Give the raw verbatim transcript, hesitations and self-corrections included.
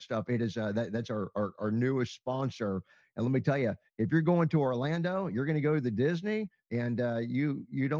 stuff. It is uh, that that's our, our our newest sponsor. And let me tell you, if you're going to Orlando, you're going to go to the Disney, and uh, you you don't.